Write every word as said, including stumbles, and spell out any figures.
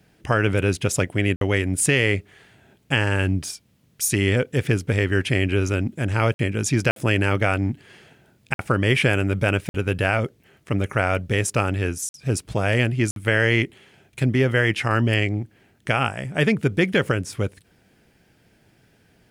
part of it is just like we need to wait and see and see if his behavior changes and, and how it changes. He's definitely now gotten affirmation and the benefit of the doubt from the crowd based on his his play. And he's very, can be a very charming guy. I think the big difference with